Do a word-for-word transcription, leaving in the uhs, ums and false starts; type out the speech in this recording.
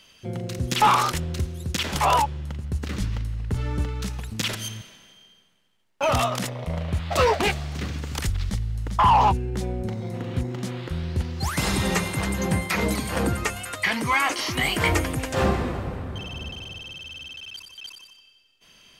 Congrats, Snake.